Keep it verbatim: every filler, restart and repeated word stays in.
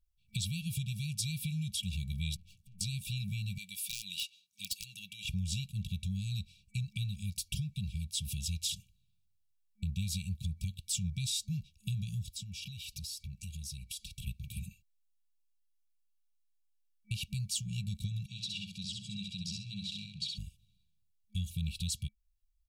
Es wäre für die Welt sehr viel nützlicher gewesen, sehr viel weniger gefährlich, als andere durch Musik und Rituale in eine Art Trunkenheit zu versetzen, in der sie in Kontakt zum Besten, aber auch zum Schlechtesten ihrer selbst treten können. Ich bin zu ihr gekommen, als ich auf der Suche nach dem Sinn meines Lebens war, auch wenn ich das be